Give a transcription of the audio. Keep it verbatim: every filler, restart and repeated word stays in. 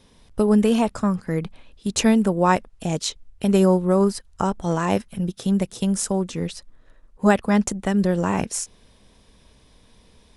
But when they had conquered, he turned the white edge, and they all rose up alive and became the king's soldiers, who had granted them their lives.